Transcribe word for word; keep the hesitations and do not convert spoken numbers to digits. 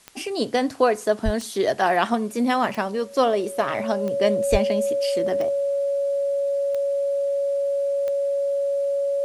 是你跟土耳其的朋友学的，然后你今天晚上就做了一下，然后你跟你先生一起吃的呗。